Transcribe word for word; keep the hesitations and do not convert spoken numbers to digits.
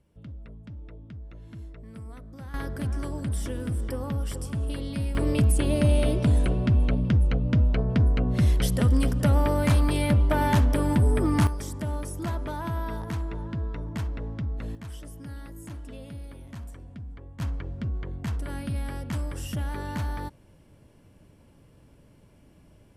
Ну а плакать лучше в дождь или в метель, чтоб никто и не подумал, что слаба в шестнадцать лет твоя душа.